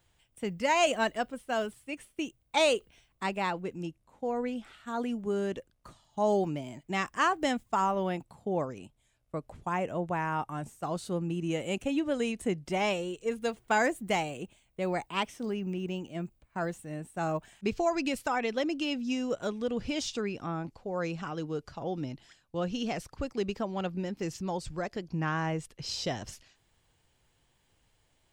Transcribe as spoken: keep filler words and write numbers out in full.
Today on episode sixty-eight, I got with me Corey Hollywood Coleman. Now, I've been following Corey for quite a while on social media, and can you believe today is the first day that we're actually meeting in person. So before we get started, let me give you a little history on Corey Hollywood Coleman. Well, he has quickly become one of Memphis' most recognized chefs.